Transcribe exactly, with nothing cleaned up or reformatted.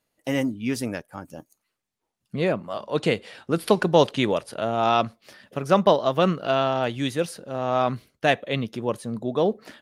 and then using that content. Yeah, okay. Let's talk about keywords. Uh, for example, when uh, users uh, type any keywords in Google,